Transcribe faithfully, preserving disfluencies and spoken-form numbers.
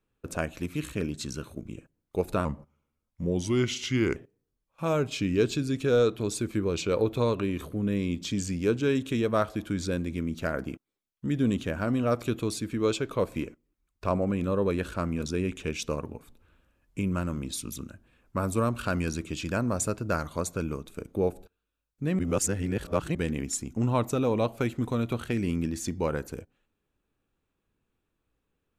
تکلیفی خیلی چیز خوبیه. گفتم موضوعش چیه؟ هرچی، یه چیزی که توصیفی باشه، اتاقی، خونه‌ای، چیزی، یه جایی که یه وقتی توی زندگی می‌کردی. میدونی که همینقدر که توصیفی باشه کافیه. تمام اینا رو با یه خمیازه کشدار گفت. این منو میسوزونه. منظورم خمیازه کشیدن وسط درخواست لطفه. گفت نمی واسه هیل اخلاقی بنویسی. اون هارتل اولاق فکر میکنه تو خیلی انگلیسی بارته.